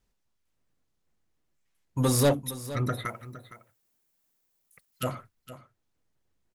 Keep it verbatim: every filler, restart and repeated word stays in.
بالظبط، عندك حق. صح.